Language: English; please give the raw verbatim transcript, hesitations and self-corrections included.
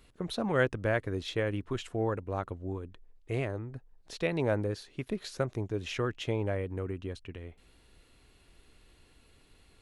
From somewhere at the back of the shed he pushed forward a block of wood, and, standing on this, he fixed something to the short chain I had noted yesterday.